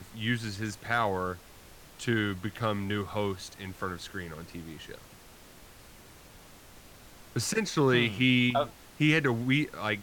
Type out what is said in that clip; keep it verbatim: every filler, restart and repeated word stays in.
uses his power to become new host in front of screen on T V show. Essentially, hmm. he uh, he had to we like